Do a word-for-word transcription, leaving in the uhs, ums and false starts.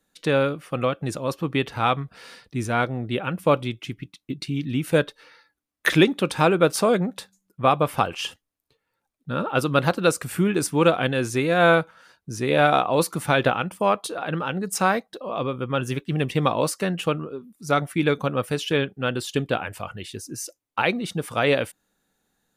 von Leuten, die es ausprobiert haben, die sagen, die Antwort, die G P T liefert, klingt total überzeugend, war aber falsch. Ne? Also man hatte das Gefühl, es wurde eine sehr, sehr ausgefeilte Antwort einem angezeigt, aber wenn man sich wirklich mit dem Thema auskennt, schon sagen viele, konnte man feststellen, nein, das stimmt da einfach nicht. Es ist eigentlich eine freie Erfindung.